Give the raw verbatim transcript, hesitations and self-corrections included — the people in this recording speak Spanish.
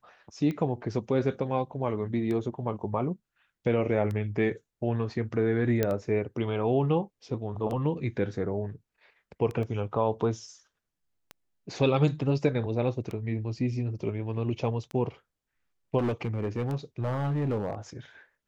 Sí, como que eso puede ser tomado como algo envidioso, como algo malo, pero realmente uno siempre debería hacer primero uno, segundo uno y tercero uno, porque al fin y al cabo, pues solamente nos tenemos a nosotros mismos y si nosotros mismos no luchamos por, por lo que merecemos, nadie lo va a hacer.